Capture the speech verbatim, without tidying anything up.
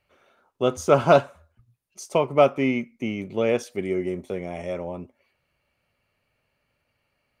Let's uh let's talk about the the last video game thing I had on.